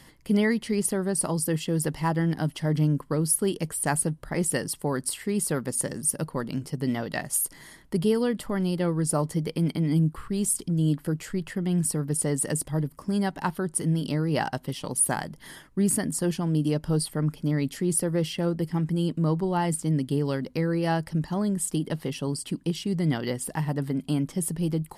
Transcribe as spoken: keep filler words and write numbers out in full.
Canary Tree Service also shows a pattern of charging grossly excessive prices for its tree services, according to the notice. The Gaylord tornado resulted in an increased need for tree trimming services as part of cleanup efforts in the area, officials said. Recent social media posts from Canary Tree Service show the company mobilized in the Gaylord area, compelling state officials to issue the notice ahead of an anticipated